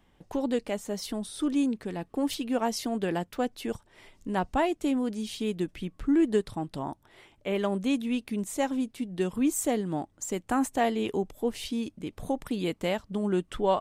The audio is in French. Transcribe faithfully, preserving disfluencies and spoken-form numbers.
La Cour de cassation souligne que la configuration de la toiture n'a pas été modifiée depuis plus de trente ans. Elle en déduit qu'une servitude de ruissellement s'est installée au profit des propriétaires dont le toit